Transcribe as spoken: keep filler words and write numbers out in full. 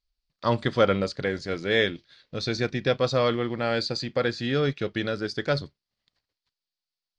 aunque fueran las creencias de él. No sé si a ti te ha pasado algo alguna vez así parecido y qué opinas de este caso.